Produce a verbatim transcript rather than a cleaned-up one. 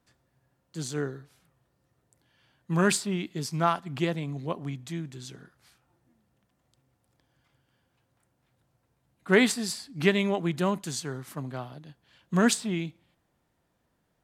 deserve. Mercy is not getting what we do deserve. Grace is getting what we don't deserve from God. Mercy